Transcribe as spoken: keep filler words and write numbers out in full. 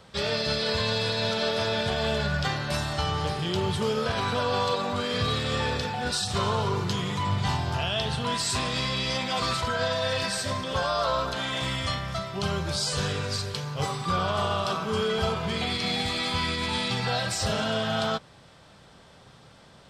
The hills will echo with the story as we sing of His grace and glory, where the saints of God will be. That sound